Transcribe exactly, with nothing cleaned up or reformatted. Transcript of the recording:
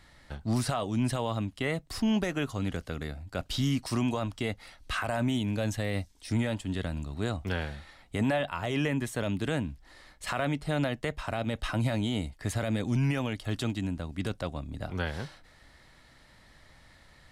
우사, 운사와 함께 풍백을 거느렸다 그래요. 그러니까 비, 구름과 함께 바람이 인간사에 중요한 존재라는 거고요. 네. 옛날 아일랜드 사람들은 사람이 태어날 때 바람의 방향이 그 사람의 운명을 결정짓는다고 믿었다고 합니다. 네.